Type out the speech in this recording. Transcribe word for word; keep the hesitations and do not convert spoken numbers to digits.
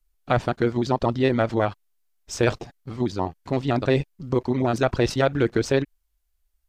afin que vous entendiez ma voix. Certes, vous en conviendrez, beaucoup moins appréciable que celle